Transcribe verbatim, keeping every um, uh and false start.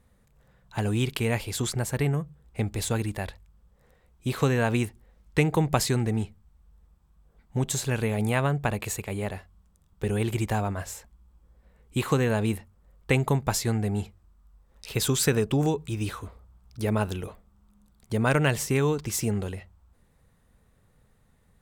Al oír que era Jesús Nazareno, empezó a gritar: «Hijo de David, ten compasión de mí». Muchos le regañaban para que se callara, pero él gritaba más: «Hijo de David, ten compasión de mí». Jesús se detuvo y dijo: «Llamadlo». Llamaron al ciego diciéndole: